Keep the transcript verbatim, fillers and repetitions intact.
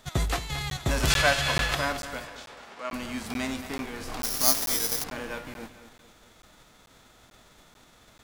There's a scratch called the crab scratch, where I'm going to use many fingers on the crossfader to cut it up even